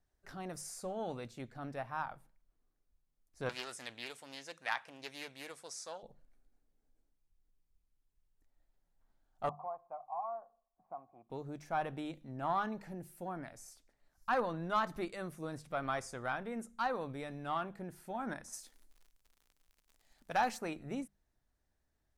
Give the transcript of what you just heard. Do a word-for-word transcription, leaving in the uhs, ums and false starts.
kind of soul that you come to have. So if you listen to beautiful music, that can give you a beautiful soul. Of course, there are some people who try to be nonconformist. I will not be influenced by my surroundings. I will be a nonconformist. But actually, these